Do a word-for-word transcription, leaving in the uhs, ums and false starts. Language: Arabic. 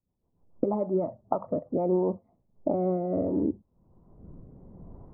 الهادية أكتر يعني.